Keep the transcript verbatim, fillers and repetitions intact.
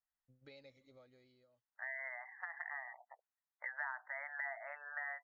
bene che gli voglio io. Eh, esatto, è il, è il